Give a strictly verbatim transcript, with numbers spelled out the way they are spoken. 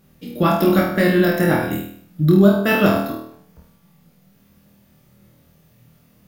quattro cappelle laterali, due per lato.